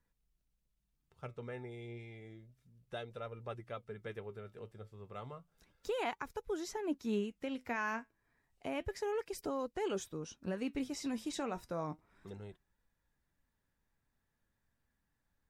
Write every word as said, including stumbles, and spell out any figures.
χαρτωμένη time travel, buddy cop, περιπέτεια, ό,τι είναι αυτό το πράγμα. Και αυτά που ζήσαν εκεί τελικά ε, έπαιξε ρόλο και στο τέλος τους. Δηλαδή υπήρχε συνοχή σε όλο αυτό. Εννοείται.